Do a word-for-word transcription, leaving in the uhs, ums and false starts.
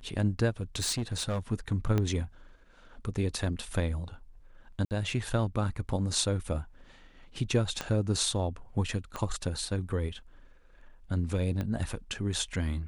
She endeavoured to seat herself with composure, but the attempt failed, and as she fell back upon the sofa, he just heard the sob which had cost her so great, and made an effort to restrain.